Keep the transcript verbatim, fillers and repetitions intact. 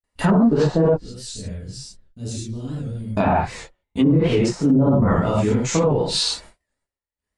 Count the steps of the stairs as you lie on your back indicates the number of your troubles.